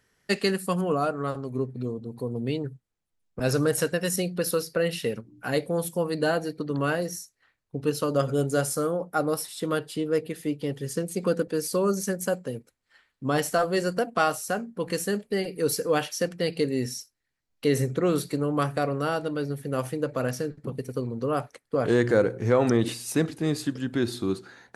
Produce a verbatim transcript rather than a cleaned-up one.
aquele formulário lá no grupo do, do condomínio. Mais ou menos setenta e cinco pessoas preencheram. Aí, com os convidados e tudo mais, com o pessoal da organização, a nossa estimativa é que fique entre cento e cinquenta pessoas e cento e setenta. Mas talvez até passe, sabe? Porque sempre tem, eu, se- eu acho que sempre tem aqueles, aqueles intrusos que não marcaram nada, mas no final, fim aparecendo porque tá todo mundo lá. O que tu acha? É, cara, realmente, sempre tem esse tipo de pessoas.